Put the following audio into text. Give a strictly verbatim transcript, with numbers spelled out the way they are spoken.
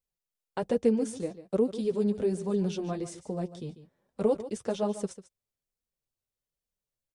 От этой мысли руки его непроизвольно сжимались в кулаки, рот искажался в